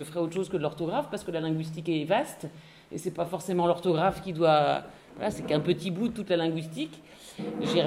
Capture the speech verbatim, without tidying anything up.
Je ferai autre chose que de l'orthographe parce que la linguistique est vaste et c'est pas forcément l'orthographe qui doit... Voilà, c'est qu'un petit bout de toute la linguistique. J'ai